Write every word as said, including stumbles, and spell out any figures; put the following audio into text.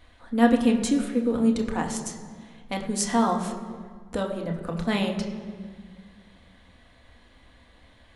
now became too frequently depressed, and whose health, though he never complained,